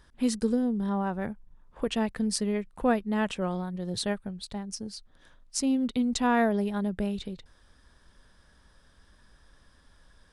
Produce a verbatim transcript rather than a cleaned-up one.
His gloom, however, which I considered quite natural under the circumstances, seemed entirely unabated.